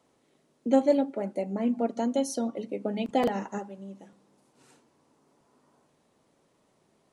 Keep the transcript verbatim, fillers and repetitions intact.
Dos de los puentes más importantes son el que conecta la Av.